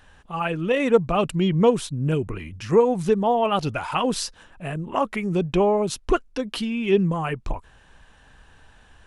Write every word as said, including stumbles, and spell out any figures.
I laid about me most nobly, drove them all out of the house, and locking the doors, put the key in my pocket.